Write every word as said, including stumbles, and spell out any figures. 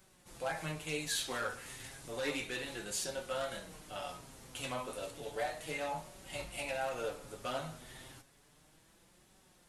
Blackman case where the lady bit into the Cinnabon and um, came up with a little rat tail hang, hanging out of the, the bun.